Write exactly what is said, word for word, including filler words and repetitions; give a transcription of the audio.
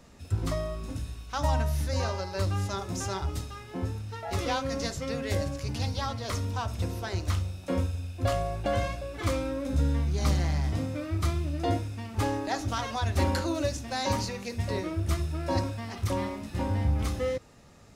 I want to feel a little something, something. If y'all can just do this, can, can y'all just pop your finger? Yeah. That's about one of the coolest things you can do.